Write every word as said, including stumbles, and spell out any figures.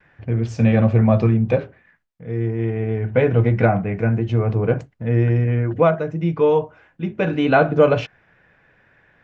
le persone che hanno fermato l'Inter. E Pedro che è grande, grande giocatore. E guarda, ti dico, lì per lì l'arbitro ha lasciato